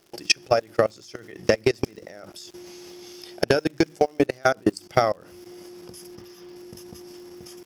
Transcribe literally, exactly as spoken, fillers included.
voltage applied across the circuit. That gives me the amps. Another good formula to have is power.